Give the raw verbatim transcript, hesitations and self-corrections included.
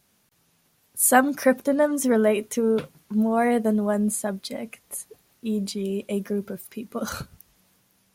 Some cryptonyms relate to more than one subject, for example, a group of people.